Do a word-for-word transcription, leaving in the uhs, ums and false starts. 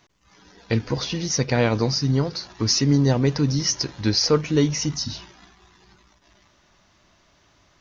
Elle poursuivit sa carrière d'enseignante au séminaire méthodiste de Salt Lake City.